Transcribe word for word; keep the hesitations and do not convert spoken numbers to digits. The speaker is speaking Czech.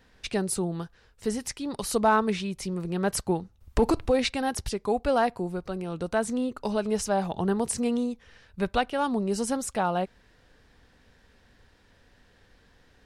pojištěncům, fyzickým osobám žijícím v Německu. Pokud pojištěnec při koupi léku vyplnil dotazník ohledně svého onemocnění, vyplatila mu nizozemská lék